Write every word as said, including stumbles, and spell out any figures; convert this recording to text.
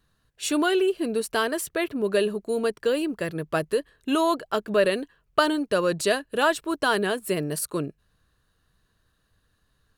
شُمٲلی ہِنٛدُستانس پیٚٹھ مُغل حُکوٗمت قٲیِم کرنہٕ پتہٕ لوگ اکبرن پنُن توجہ راجپوتانہ زیننس کُن۔